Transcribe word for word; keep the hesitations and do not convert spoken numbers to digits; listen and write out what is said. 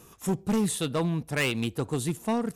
fu preso da un tremito così forte